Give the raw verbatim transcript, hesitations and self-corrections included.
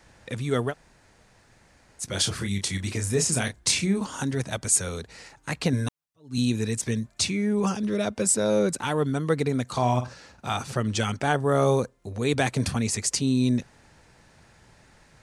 If you are special for you too, because this is our two hundredth episode. I cannot believe that it's been two hundred episodes. I remember getting the call uh, from Jon Favreau way back in twenty sixteen.